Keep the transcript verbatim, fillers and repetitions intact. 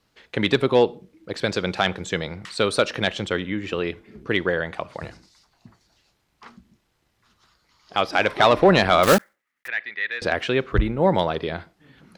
can be difficult, expensive, and time-consuming, so such connections are usually pretty rare in California. Outside of California, however, connecting data is actually a pretty normal idea.